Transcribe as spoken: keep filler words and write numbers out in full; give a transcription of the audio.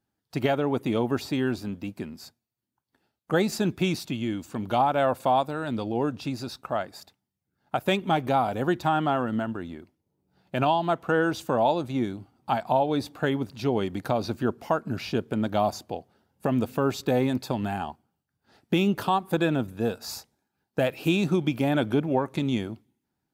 together with the overseers and deacons. Grace and peace to you from God our Father and the Lord Jesus Christ. I thank my God every time I remember you. In all my prayers for all of you, I always pray with joy because of your partnership in the gospel from the first day until now, being confident of this, that he who began a good work in you